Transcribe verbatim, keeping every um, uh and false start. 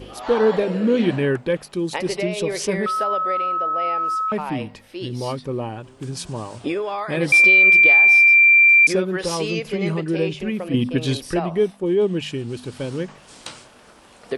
It's better than millionaire Dexter's distance of seven celebrating the lamb's feet, remarked the lad with a smile. You are and an esteemed guest. You have received an invitation from the king feet, which is pretty good for your machine, Mister Fenwick. The